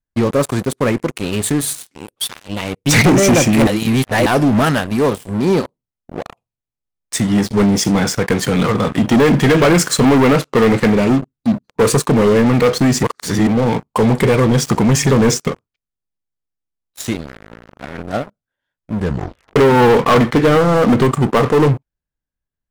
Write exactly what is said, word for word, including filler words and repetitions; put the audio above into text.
y otras cositas por ahí, porque eso es, o sea, la epítome sí, de la sí. creatividad humana, Dios mío. Wow. Sí, es buenísima esa canción, la verdad. Y tienen, tienen varias que son muy buenas, pero en general, cosas como Bohemian Rhapsody, sí, no, ¿cómo crearon esto? ¿Cómo hicieron esto? Sí, la verdad. Demo. Pero ahorita ya me tengo que ocupar, Pablo.